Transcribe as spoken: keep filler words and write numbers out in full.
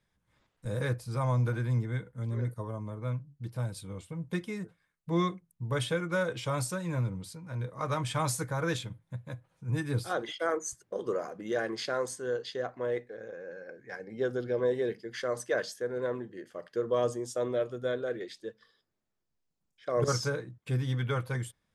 Evet, zamanda dediğin gibi önemli Evet. kavramlardan bir tanesi dostum. Peki bu başarıda şansa inanır mısın? Hani adam şanslı kardeşim. Ne diyorsun? Abi şans olur abi. Yani şansı şey yapmaya e, yani yadırgamaya gerek yok. Şans gerçekten önemli bir faktör. Bazı insanlar da derler ya işte şans. Dörte, kedi gibi dört ayak üstü.